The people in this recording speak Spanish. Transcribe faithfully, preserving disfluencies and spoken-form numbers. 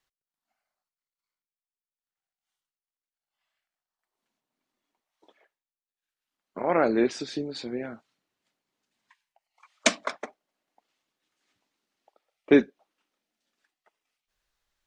Órale, eso sí no se veía. Te-